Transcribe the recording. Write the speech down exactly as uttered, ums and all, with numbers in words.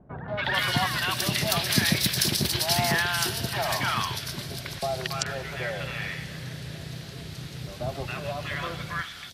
That will clear out the first.